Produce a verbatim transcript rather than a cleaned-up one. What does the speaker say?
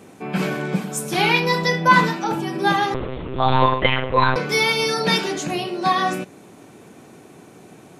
Staring at the bottom of your glass. One day you'll make a dream last.